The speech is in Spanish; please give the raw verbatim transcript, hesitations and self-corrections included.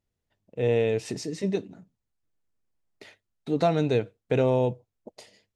Eh, sí, sí, sí, te- totalmente, pero